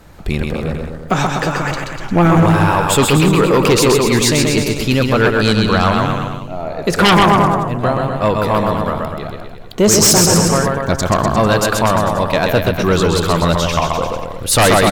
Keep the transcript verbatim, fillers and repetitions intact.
Peanut butter. Oh, God. Wow. Wow. So can you, okay, so you're saying it's peanut butter in brown? Uh, it's caramel. In brown? Oh, caramel in brown, yeah. This is something. That's caramel. Oh, that's caramel. Okay, I thought the drizzle was caramel. That's chocolate. Sorry.